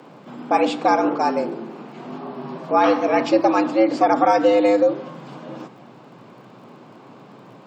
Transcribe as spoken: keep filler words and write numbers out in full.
పరిష్కారం కాలేదు. వారికి రక్షిత మంచినీటి సరఫరా చేయలేదు.